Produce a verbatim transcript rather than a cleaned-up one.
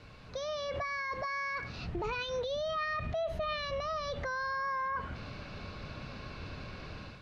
कि बाबा भंगिया पिसने को